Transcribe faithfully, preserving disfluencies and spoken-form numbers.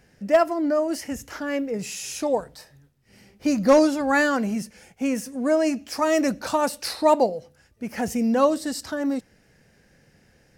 The devil knows his time is short. He goes around. He's, he's really trying to cause trouble because he knows his time is short.